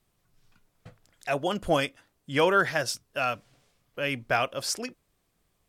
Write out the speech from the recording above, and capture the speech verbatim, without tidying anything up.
At one point, Yoder has uh, a bout of sleep